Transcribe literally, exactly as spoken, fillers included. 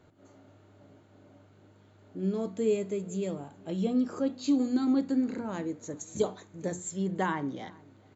но ты это дело а я не хочу нам это нравится все до свидания